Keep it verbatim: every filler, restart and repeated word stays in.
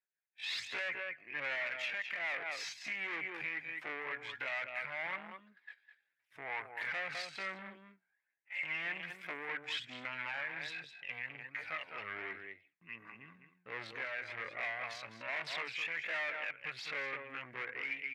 Check, uh, check out steel pig forge dot com for custom hand-forged knives and cutlery. Mm-hmm. Those guys are awesome. Also, check out episode number eight